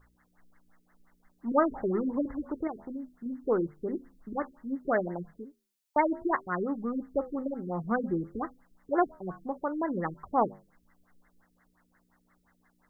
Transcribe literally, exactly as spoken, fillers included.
মই সৰু হৈ থাকোঁতে আপুনি কি কৰিছিল বা কি কৰা নাছিল তাৰ এতিয়া আৰু গুৰুত্বপূৰ্ণ নহয় দেউতা অলপ আত্মসন্মান ৰাখক